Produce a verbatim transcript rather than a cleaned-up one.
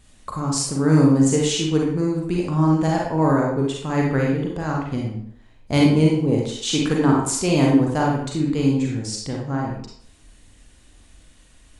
across the room as if she would move beyond that aura which vibrated about him, and in which she could not stand without a too dangerous delight.